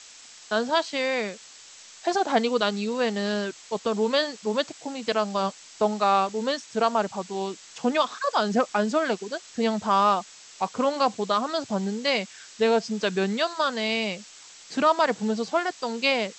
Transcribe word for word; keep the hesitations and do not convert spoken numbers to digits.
난 사실 회사 다니고 난 이후에는 어떤 로맨 로맨틱 코미디란가 던가 로맨스 드라마를 봐도 전혀 하나도 안, 설- 안 설레거든? 그냥 다, 아, 그런가 보다 하면서 봤는데 내가 진짜 몇 년 만에 드라마를 보면서 설렜던 게